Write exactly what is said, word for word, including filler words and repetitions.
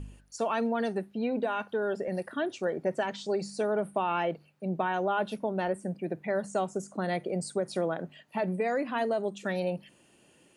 So I'm one of the few doctors in the country that's actually certified in biological medicine through the Paracelsus Clinic in Switzerland. I've had very high-level training.